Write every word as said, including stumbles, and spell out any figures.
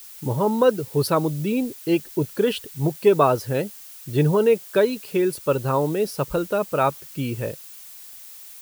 मोहम्मद हुसामुद्दीन एक उत्कृष्ट मुक्केबाज हैं जिन्होंने कई खेल स्पर्धाओं में सफलता प्राप्त की है।